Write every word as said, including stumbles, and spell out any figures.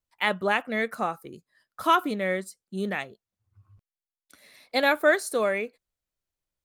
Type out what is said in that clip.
at Black Nerd Coffee. Coffee nerds unite. In our first story,